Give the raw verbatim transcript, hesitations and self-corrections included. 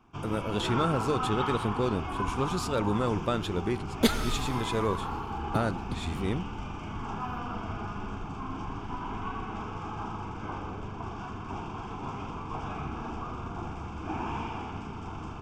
הרשימה הזאת שהראיתי לכם קודם, של שלוש עשרה אלבומי האולפן של הביטלס, מ-שישים ושלוש עד שבעים,